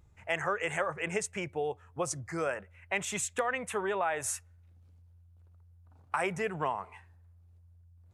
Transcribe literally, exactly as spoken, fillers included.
and her and, her and his people was good. And she's starting to realize, I did wrong.